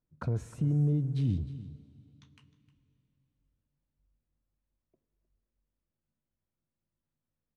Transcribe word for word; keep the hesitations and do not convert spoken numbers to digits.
kan sí méjì